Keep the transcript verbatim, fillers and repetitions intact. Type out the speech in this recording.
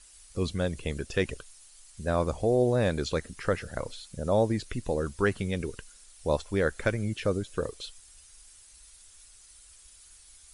Those men came to take it. Now the whole land is like a treasure house, and all these people are breaking into it, whilst we are cutting each other's throats."